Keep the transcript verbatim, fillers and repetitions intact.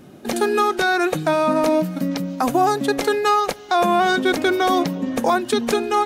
To know that I love you. I want you to know, I want you to know, want you to know